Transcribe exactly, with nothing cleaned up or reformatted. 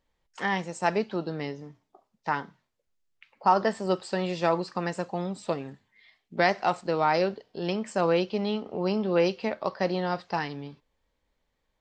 Ai, você sabe tudo mesmo. Tá. Qual dessas opções de jogos começa com um sonho? Breath of the Wild, Link's Awakening, Wind Waker, Ocarina of Time?